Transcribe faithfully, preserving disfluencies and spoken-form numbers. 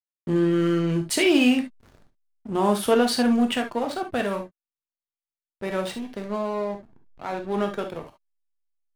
Mm, sí, no suelo hacer muchas cosas, pero, pero sí, tengo alguno que otro.